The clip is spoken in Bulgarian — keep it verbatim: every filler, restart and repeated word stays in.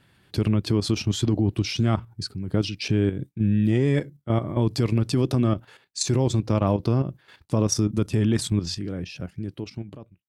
Алтернатива всъщност и да го уточня. Искам да кажа, че не е алтернативата на сериозната работа, това да, се, да ти е лесно да си играеш шах. Не е точно обратно.